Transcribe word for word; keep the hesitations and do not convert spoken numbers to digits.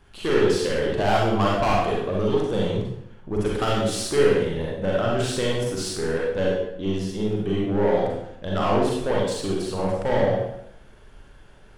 Curious, Harry, to have in my pocket a little thing with a kind of spirit in it that understands the spirit that is in the big world and always points to its North Pole.